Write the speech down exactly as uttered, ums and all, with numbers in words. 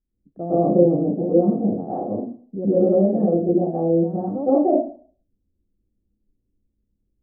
Todos nos salíamos en el carro. Yo recuerdo que me volví la cabeza dos veces.